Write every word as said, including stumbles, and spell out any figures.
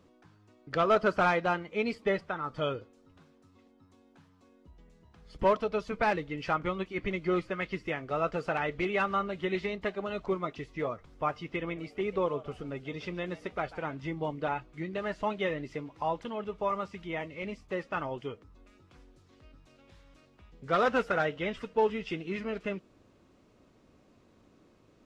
Galatasaray'dan Enis Destan atağı. Spor Toto Süper Lig'in şampiyonluk ipini göğüslemek isteyen Galatasaray bir yandan da geleceğin takımını kurmak istiyor. Fatih Terim'in isteği doğrultusunda girişimlerini sıklaştıran Cimbom'da gündeme son gelen isim Altınordu forması giyen Enis Destan oldu. Galatasaray genç futbolcu için İzmir temsilcisi